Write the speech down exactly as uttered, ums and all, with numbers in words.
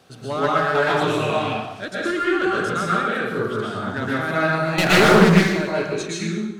This black That's pretty good. That's not bad for the first time. Yeah, I would think like a two.